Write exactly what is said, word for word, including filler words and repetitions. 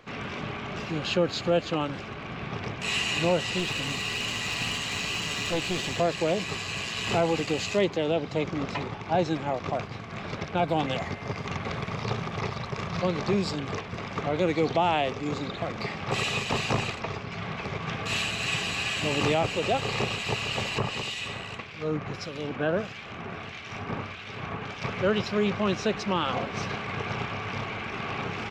Do a short stretch on North Houston, Great Houston Parkway. If I were to go straight there, that would take me to Eisenhower Park. Not going there. Going to Dusen, or I gotta go by Dusen Park. Over the aqueduct. Road gets a little better. thirty-three point six miles.